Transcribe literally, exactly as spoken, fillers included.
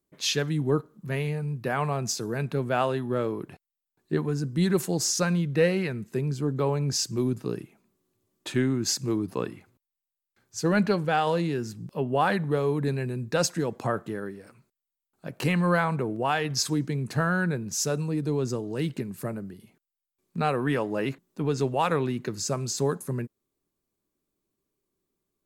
Chevy work van down on Sorrento Valley Road. It was a beautiful sunny day and things were going smoothly. Too smoothly. Sorrento Valley is a wide road in an industrial park area. I came around a wide sweeping turn and suddenly there was a lake in front of me. Not a real lake. There was a water leak of some sort from an